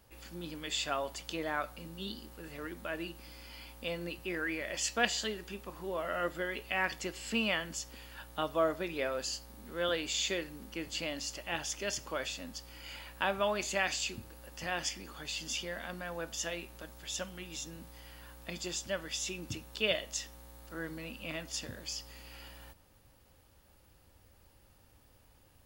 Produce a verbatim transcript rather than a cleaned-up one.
for me and Michelle to get out and meet with everybody in the area, especially the people who are, are very active fans of our videos. Really should get a chance to ask us questions. I've always asked you to ask me questions here on my website, but for some reason I just never seem to get very many answers.